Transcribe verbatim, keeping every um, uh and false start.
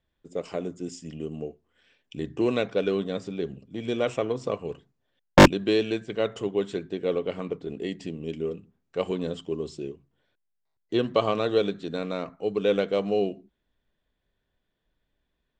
tsa kgale tse silweng mo letona qaleong ya selemo le ile la hlalosa hore le beeletse ka thoko tjhelete kalo ka one hundred eighty million ka ho nya sekolo seo. Empa hona jwale tjenana o bolela ka moo